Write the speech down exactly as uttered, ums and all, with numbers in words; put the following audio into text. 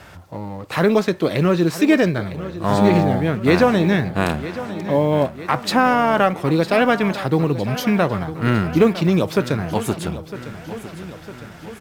어, 다른 것에 또 에너지를 쓰게 된다는 거예요. 무슨 얘기냐면 예전에는 네. 어, 앞차랑 거리가 짧아지면 자동으로 멈춘다거나 음. 이런 기능이 없었잖아요. 없었죠.